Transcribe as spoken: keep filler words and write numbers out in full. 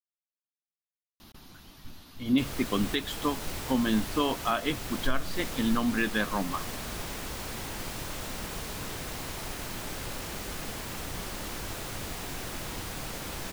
En este contexto comenzó a escucharse el nombre de Roma.